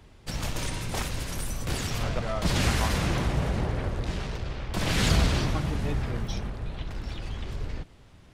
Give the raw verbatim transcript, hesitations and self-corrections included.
Oh my god. Fucking head glitch.